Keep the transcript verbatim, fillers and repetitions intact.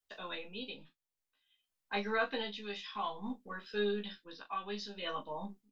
O A meeting. I grew up in a Jewish home where food was always available.